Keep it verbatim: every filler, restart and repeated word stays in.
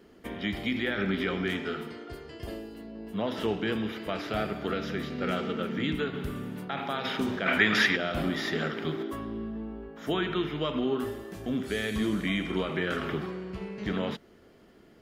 de Guilherme de Almeida. Nós soubemos passar por essa estrada da vida a passo cadenciado e certo. Foi-nos o amor um velho livro aberto, que nós